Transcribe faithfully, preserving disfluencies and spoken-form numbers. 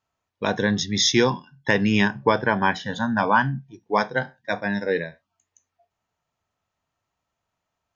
La transmissió tenia quatre marxes endavant i quatre cap enrere.